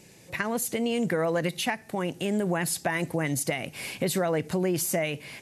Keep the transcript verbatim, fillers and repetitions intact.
Palestinian girl at a checkpoint in the West Bank Wednesday. Israeli police say